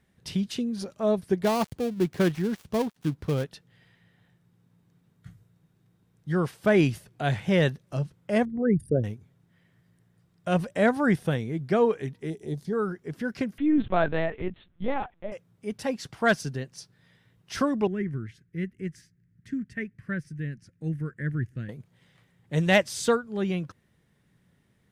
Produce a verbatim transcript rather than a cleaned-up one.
teachings of the gospel, because you're supposed to put your faith ahead of everything. Of everything. It go it, it, if you're if you're confused by that, it's yeah, it, it takes precedence. True believers, it, it's to take precedence over everything. And that certainly includes